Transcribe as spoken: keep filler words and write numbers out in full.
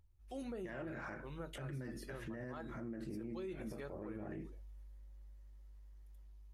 Un medio con una transición manual se puede iniciar por el embruje.